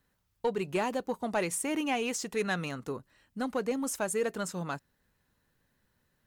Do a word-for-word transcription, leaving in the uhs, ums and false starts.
Obrigada por comparecerem a este treinamento. Não podemos fazer a transformação